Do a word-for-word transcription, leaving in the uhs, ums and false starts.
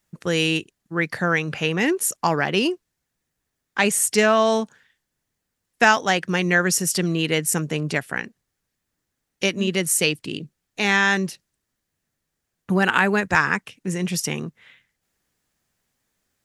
monthly recurring payments already, I still felt like my nervous system needed something different. It needed safety. And when I went back, it was interesting.